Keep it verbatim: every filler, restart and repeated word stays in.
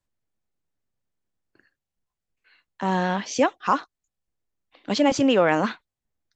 啊、行，好，我现在心里有人了。